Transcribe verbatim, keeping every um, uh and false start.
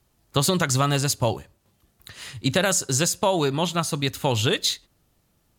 To są tak zwane zespoły. I teraz zespoły można sobie tworzyć